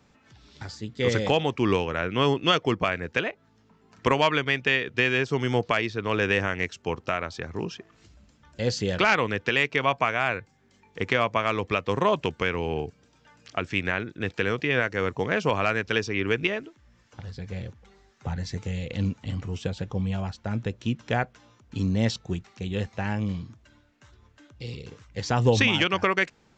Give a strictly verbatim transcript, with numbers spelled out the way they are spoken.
Así que... Entonces, ¿cómo tú logras? No, no es culpa de Nestlé. Probablemente desde esos mismos países no le dejan exportar hacia Rusia. Es cierto. Claro, Nestlé es que va a pagar, es que va a pagar los platos rotos, pero al final Nestlé no tiene nada que ver con eso. Ojalá Nestlé seguir vendiendo. Parece que, parece que en, en Rusia se comía bastante Kit Kat y Nesquik, que ellos están... Eh, esas dos Sí, marcas. Yo no creo que